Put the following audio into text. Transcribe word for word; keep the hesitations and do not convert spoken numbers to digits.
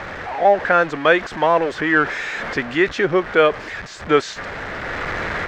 all kinds of makes, models here to get you hooked up. The